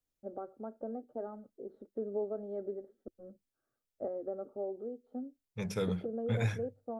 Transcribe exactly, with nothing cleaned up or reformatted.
Hani bakmak demek her an e, sürpriz boldan yiyebilirsin e, demek olduğu için E tabii. pişirmeyi bekleyip sonra